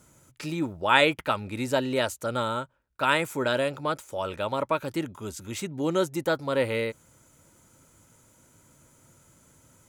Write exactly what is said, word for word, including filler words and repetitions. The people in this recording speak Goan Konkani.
इतली वायट कामगिरी जाल्ली आसतना कांय फुडाऱ्यांक मात फॉल्गां मारपाखातीर घसघशीत बोनस दितात मरे हे.